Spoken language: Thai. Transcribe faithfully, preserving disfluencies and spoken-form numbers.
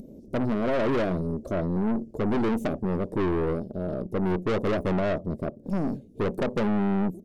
ปัญหาหลายอย่างของคนที่เลี้ยงสัตว์เนี่ยก็คือจะมีพวกขยะภายนอกนะครับเหตุก็เป็น